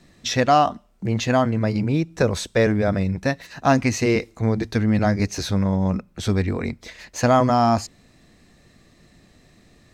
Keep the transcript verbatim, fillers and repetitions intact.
vincerà, vinceranno i Miami Heat, lo spero vivamente, anche se, come ho detto prima, i Nuggets sono superiori. Sarà una